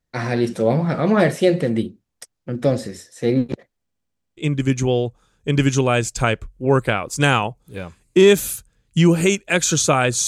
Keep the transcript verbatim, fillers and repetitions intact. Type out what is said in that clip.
Ah, listo. Vamos a, vamos a ver si entendí. Entonces, sería individual, individualized type workouts. Now, yeah. if you hate exercise